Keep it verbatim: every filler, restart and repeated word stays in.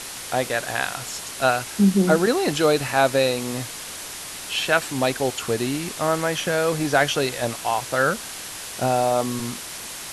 I get asked. Uh, mm-hmm. I really enjoyed having Chef Michael Twitty on my show. He's actually an author. Um,